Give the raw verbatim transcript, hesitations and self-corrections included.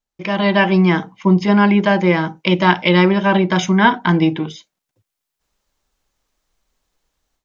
Elkar-eragina, funtzionalitatea eta erabilgarritasuna handituz.